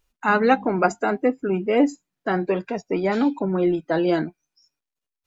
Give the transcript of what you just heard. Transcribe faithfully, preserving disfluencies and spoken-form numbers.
Habla con bastante fluidez tanto el castellano como el italiano.